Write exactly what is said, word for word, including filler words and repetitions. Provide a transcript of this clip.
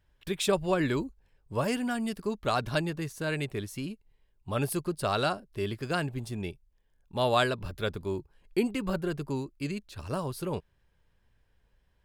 Electric shop వాళ్ళు wire నాణ్యతకు ప్రాధాన్యత ఇస్తారని తెలిసి మనసుకు చాలా తేలికగా అనిపించింది. మా వాళ్ళ భద్రతకు, ఇంటి భద్రతకు ఇది చాలా అవసరం.